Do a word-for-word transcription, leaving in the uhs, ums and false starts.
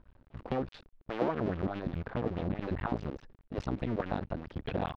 Of course, the water was running and curdling in the houses. If something were not done to keep it out,